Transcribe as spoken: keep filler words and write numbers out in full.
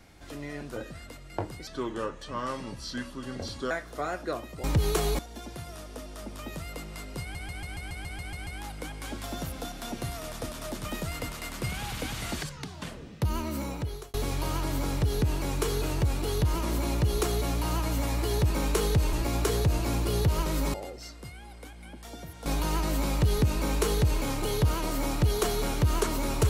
afternoon, but still got time. Let's see if we can stack five golf balls.